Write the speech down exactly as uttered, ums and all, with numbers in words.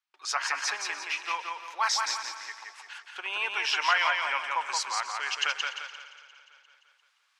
zachęcenie ludzi do własnych wypieków, które nie dość, że mają wyjątkowy smak, to jeszcze